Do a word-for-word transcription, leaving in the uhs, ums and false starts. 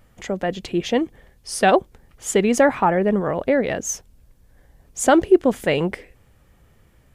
natural vegetation, so cities are hotter than rural areas. Some people think